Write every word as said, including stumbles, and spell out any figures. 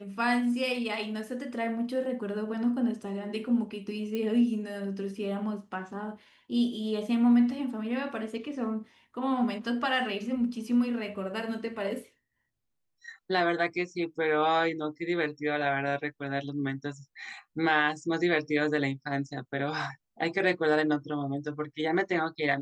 infancia y ahí no se te trae muchos recuerdos buenos cuando estás grande y como que tú dices, ay, nosotros sí éramos pasados. Y, y ese momentos en familia me parece que son como momentos para reírse muchísimo y recordar, ¿no te parece? La verdad que sí, pero ay, no, qué divertido, la verdad, recordar los momentos más, más divertidos de la infancia, pero ay, hay que recordar en otro momento porque ya me tengo que ir.